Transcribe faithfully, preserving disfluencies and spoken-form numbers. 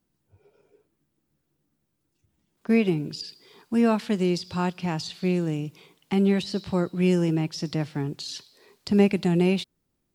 Greetings. We offer these podcasts freely, and your support really makes a difference. To make a donation,